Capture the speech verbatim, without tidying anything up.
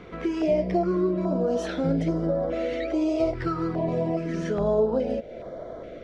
The echo is haunting, the echo is always